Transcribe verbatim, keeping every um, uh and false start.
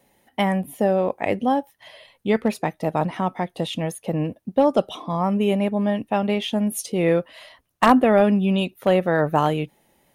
And so I'd love your perspective on how practitioners can build upon the enablement foundations to add their own unique flavor or value.